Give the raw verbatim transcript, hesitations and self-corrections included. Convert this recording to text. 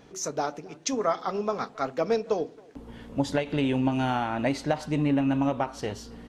sa dating itsura ang mga kargamento. Most likely yung mga na-slash din nilang ng mga boxes